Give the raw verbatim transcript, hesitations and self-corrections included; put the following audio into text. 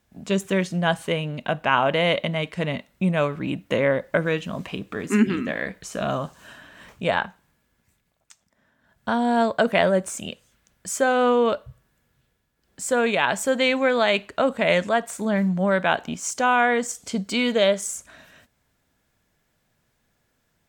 just there's nothing about it, and I couldn't, you know, read their original papers mm-hmm. either. So, yeah. Uh, okay, let's see. So, so yeah, so they were like, okay, let's learn more about these stars. To do this,